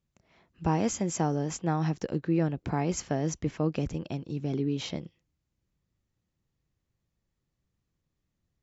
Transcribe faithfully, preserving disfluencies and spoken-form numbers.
Buyers and sellers now have to agree on a price first before getting an evaluation.